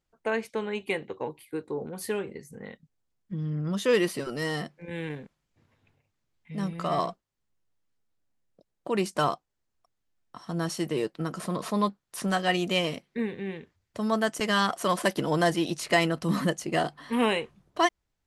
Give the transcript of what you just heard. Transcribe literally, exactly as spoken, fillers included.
った人の意見とかを聞くと面白いですね。うん、面白いですよね。うん。なんか、ほっこりした話で言うと、なんかその、そのつながりで、うん友達が、そのさっきの同じ一階の友達が、うん。はい。パン